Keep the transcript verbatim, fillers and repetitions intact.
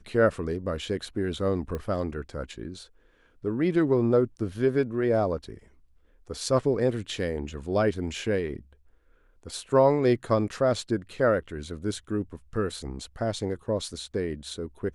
carefully by Shakespeare's own profounder touches, the reader will note the vivid reality, the subtle interchange of light and shade, the strongly contrasted characters of this group of persons passing across the stage so quickly.